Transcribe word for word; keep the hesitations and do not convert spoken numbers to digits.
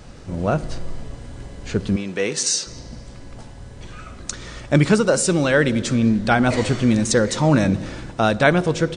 on the left, tryptamine base. And because of that similarity between dimethyltryptamine and serotonin, uh, dimethyltryptamine